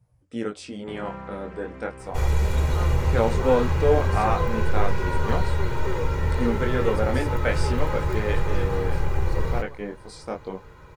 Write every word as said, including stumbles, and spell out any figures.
tirocinio eh, del terzo anno che ho svolto a metà giugno, in un periodo veramente pessimo perché eh, mi pare che fosse stato